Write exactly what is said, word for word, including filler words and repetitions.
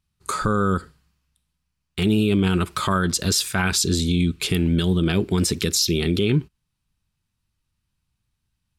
cur any amount of cards as fast as you can mill them out once it gets to the end game.